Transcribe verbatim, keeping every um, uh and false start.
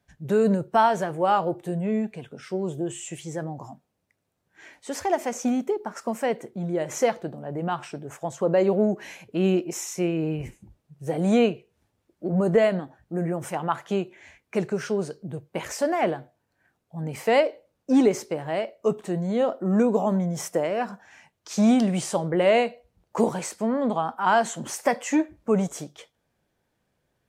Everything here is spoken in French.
de ne pas avoir obtenu quelque chose de suffisamment grand. Ce serait la facilité parce qu'en fait, il y a certes dans la démarche de François Bayrou et ses alliés au MoDem le lui ont fait remarquer quelque chose de personnel. En effet, il espérait obtenir le grand ministère qui lui semblait correspondre à son statut politique.